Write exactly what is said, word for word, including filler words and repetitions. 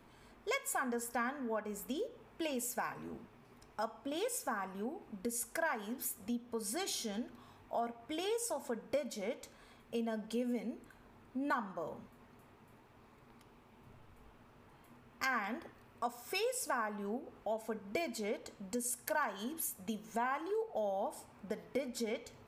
Let's understand what is the place value. A place value describes the position or place of a digit in a given number. And a face value of a digit describes the value of the digit